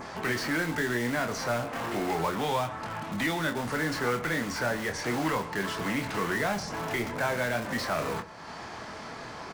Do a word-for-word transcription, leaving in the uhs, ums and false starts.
presidente de ENARSA, Hugo Balboa, dio una conferencia de prensa y aseguró que el suministro de gas está garantizado.